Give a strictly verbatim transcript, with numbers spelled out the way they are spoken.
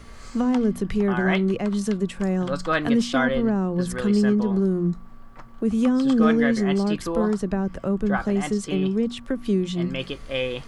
Violets appeared right. along the edges of the trail, let's go ahead and, and get the started. chaparral was really coming simple. into bloom, with young so lilies and, and larkspurs about the open places in rich profusion. And make it a